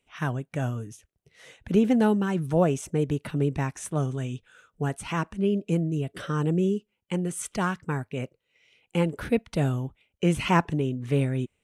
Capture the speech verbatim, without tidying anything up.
how it goes. But even though my voice may be coming back slowly, what's happening in the economy and the stock market and crypto is happening very